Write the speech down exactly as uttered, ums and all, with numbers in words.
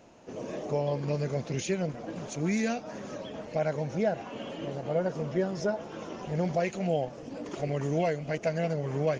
con donde construyeron su vida para confiar, la palabra confianza, en un país como, como el Uruguay, un país tan grande como el Uruguay.